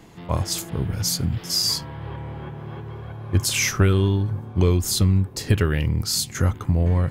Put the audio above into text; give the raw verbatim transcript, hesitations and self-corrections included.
phosphorescence. Its shrill, loathsome tittering struck more